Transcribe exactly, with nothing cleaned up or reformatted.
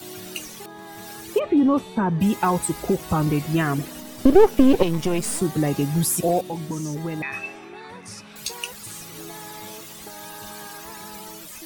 If you no sabi how to cook pounded yam, you no fit enjoy soup like egusi or ogbono wella.